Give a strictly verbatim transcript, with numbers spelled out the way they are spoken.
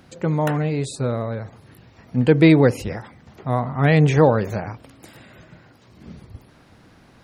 Testimonies uh, and to be with you. Uh, I enjoy that.